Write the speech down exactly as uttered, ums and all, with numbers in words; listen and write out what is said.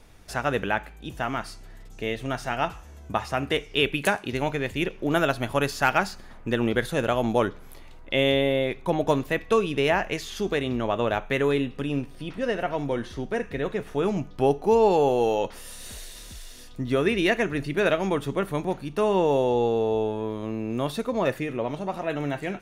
saga de Black Izamas, que es una saga bastante épica y tengo que decir una de las mejores sagas del universo de Dragon Ball. Eh, como concepto, idea es súper innovadora, pero el principio de Dragon Ball Super creo que fue un poco... Yo diría que el principio de Dragon Ball Super fue un poquito... No sé cómo decirlo. Vamos a bajar la iluminación